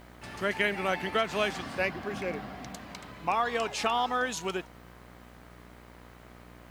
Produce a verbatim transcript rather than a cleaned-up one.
Great game tonight. Congratulations. Thank you. Appreciate it. Mario Chalmers with a